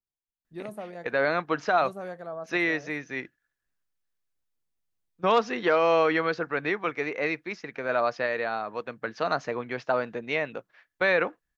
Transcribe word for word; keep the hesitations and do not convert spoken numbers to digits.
Yo no sabía, que te habían no impulsado. sabía que la base Sí, hacía sí, eso. sí. No, sí, yo, yo me sorprendí porque di- es difícil que de la base aérea voten personas, según yo estaba entendiendo. Pero